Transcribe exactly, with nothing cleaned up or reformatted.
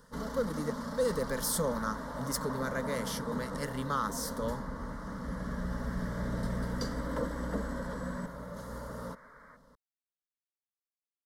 Ma poi mi dite, vedete Persona, il disco di Marrakesh, come è rimasto?